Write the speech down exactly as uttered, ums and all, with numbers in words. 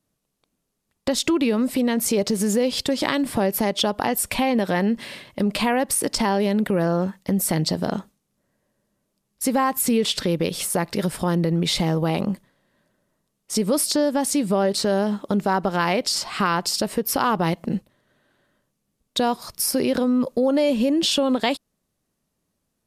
Das Studium finanzierte sie sich durch einen Vollzeitjob als Kellnerin im Carib's Italian Grill in Centerville. Sie war zielstrebig, sagt ihre Freundin Michelle Wang. Sie wusste, was sie wollte und war bereit, hart dafür zu arbeiten. Doch zu ihrem ohnehin schon recht